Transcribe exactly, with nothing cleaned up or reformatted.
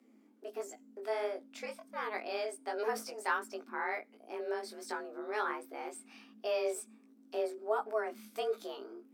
Because the truth of the matter is, the most exhausting part, and most of us don't even realize this, is is what we're thinking